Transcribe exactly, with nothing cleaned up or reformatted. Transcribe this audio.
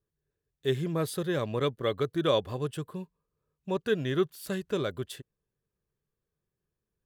ଏହି ମାସରେ ଆମର ପ୍ରଗତିର ଅଭାବ ଯୋଗୁଁ ମୋତେ ନିରୁତ୍ସାହିତ ଲାଗୁଛି।